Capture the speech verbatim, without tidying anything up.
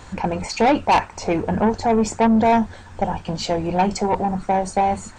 I'm coming straight back to an autoresponder, but I can show you later what one of those is.